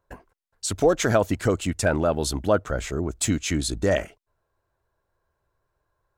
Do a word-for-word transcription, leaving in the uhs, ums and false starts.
Support your healthy C O Q ten levels and blood pressure with two chews a day.